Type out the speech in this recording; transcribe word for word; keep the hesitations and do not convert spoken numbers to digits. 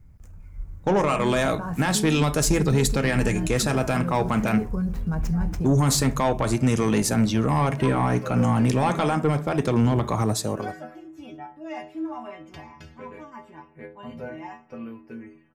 Coloradolla ja Nashvillella on tämä siirtohistoria, ne teki kesällä tämän kaupan, tämän Johansen kaupan, sitten niillä oli Sam Girardia aikanaan, niillä on aika lämpimät välit ollut nolla kahdella seuralla.